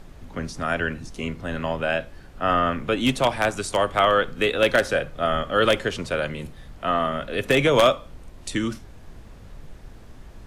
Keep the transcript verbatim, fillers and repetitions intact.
Quinn Snyder and his game plan and all that. Um, but Utah has the star power. They, like I said, uh, or like Christian said, I mean, uh, if they go up two